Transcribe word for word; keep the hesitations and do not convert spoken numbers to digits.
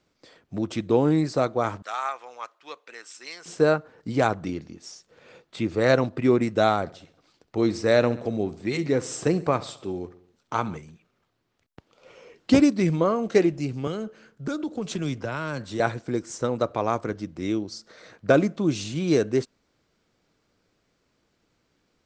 Multidões aguardavam a tua presença e a deles. Tiveram prioridade, pois eram como ovelhas sem pastor. Amém. Querido irmão, querida irmã, dando continuidade à reflexão da palavra de Deus, da liturgia deste